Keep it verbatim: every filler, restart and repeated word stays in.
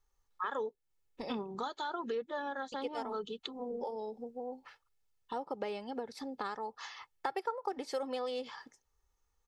Taruh. Enggak, taruh beda Dikit rasanya, taro. enggak gitu. Oh, aku kebayangnya barusan taro. Tapi kamu kok disuruh milih